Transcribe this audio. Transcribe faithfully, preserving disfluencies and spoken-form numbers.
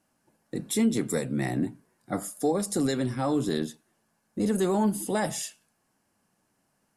The gingerbread men are forced to live in houses made of their own flesh.